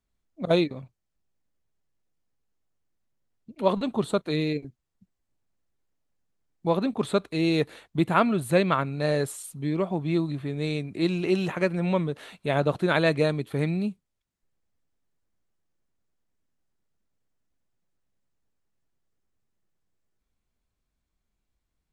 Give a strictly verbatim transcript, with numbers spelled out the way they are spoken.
ايوه. واخدين كورسات ايه؟ واخدين كورسات ايه؟ بيتعاملوا ازاي مع الناس؟ بيروحوا بيجي فين؟ ايه ال- ايه الحاجات اللي هم يعني ضاغطين عليها جامد؟ فاهمني؟